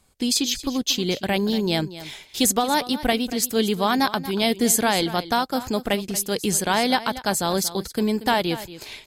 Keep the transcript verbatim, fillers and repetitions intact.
тысяч получили ранения. Хизбалла и правительство Ливана обвиняют Израиль в атаках, но правительство Израиля отказалось от комментариев.